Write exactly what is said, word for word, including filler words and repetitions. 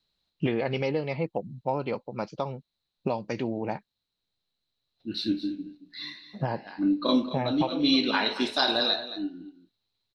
หรืออนิเมะเรื่องนี้ให้ผมเพราะว่าเดี๋ยวผมอาจจะต้องลองไปดูแหละนะมันก็ใช่ตอนนี้ก็เพราะมีหลายซีซั่นแล้วแหละอืม